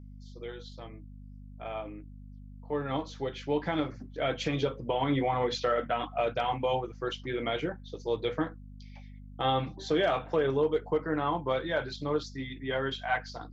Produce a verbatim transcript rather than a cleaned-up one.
So there's some um, quarter notes, which will kind of uh, change up the bowing. You want to always start a down, a down bow with the first beat of the measure, so it's a little different. Um, so yeah, I'll play a little bit quicker now, but yeah, just notice the, the Irish accent.